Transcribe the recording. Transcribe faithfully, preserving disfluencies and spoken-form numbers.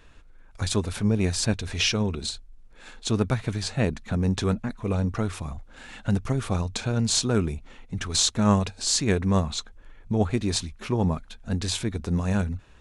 I saw the familiar set of his shoulders, saw the back of his head come into an aquiline profile, and the profile turn slowly into a scarred, seared mask, more hideously claw-marked and disfigured than my own.